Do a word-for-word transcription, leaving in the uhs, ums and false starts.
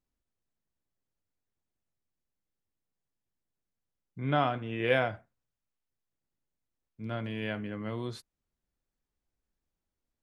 No, ni idea. No, ni idea. A mí no me gusta.